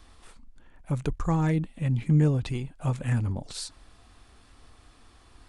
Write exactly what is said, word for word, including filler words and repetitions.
of the pride and humility of animals.